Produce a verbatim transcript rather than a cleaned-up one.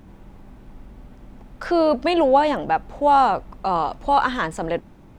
คือไม่รู้ว่าอย่างแบบพวกเอ่อพวกอาหารสำเร็จ